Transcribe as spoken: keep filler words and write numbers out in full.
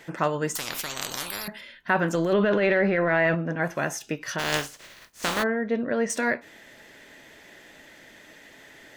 probably stay up for a lot longer. Happens a little bit later here where I am in the Northwest because summer didn't really start.